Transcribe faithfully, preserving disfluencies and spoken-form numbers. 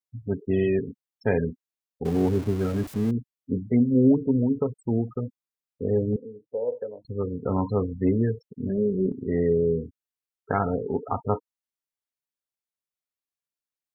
Porque, sério, o refrigerante assim, ele tem muito, muito açúcar, é, entope as nossas, as nossas veias, né? E, é, cara, o- atra-